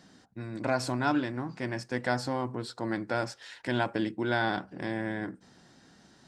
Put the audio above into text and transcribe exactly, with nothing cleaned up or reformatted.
mm, razonable, ¿no? Que en este caso, pues comentas que en la película eh,